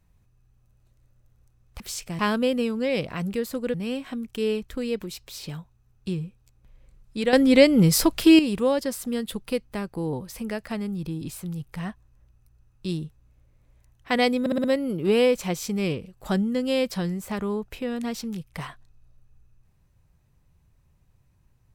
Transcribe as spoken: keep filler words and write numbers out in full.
답시간. 다음의 내용을 안교 속으로 내 함께 토의해 보십시오. 일. 이런 일은 속히 이루어졌으면 좋겠다고 생각하는 일이 있습니까? 이. 하나님은 왜 자신을 권능의 전사로 표현하십니까?